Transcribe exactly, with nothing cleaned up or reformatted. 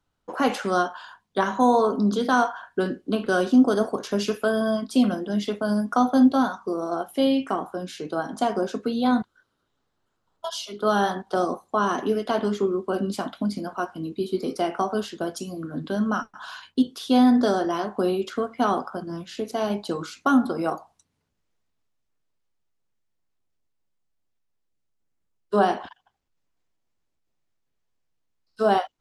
快车。然后你知道伦那个英国的火车是分进伦敦是分高分段和非高分时段，价格是不一样的。高时段的话，因为大多数如果你想通勤的话，肯定必须得在高峰时段进伦敦嘛，一天的来回车票可能是在九十磅左右。对对，